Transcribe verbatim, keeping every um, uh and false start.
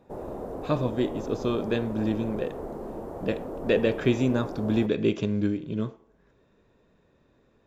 half of it is also them believing that that that they're crazy enough to believe that they can do it you know